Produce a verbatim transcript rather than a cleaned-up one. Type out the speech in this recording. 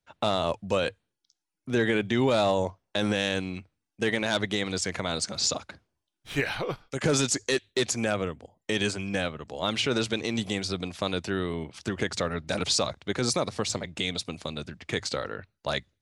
Uh, but they're gonna do well, and then they're gonna have a game, and it's gonna come out, and it's gonna suck. Yeah, because it's it it's inevitable. It is inevitable. I'm sure there's been indie games that have been funded through through Kickstarter that have sucked, because it's not the first time a game has been funded through Kickstarter. Like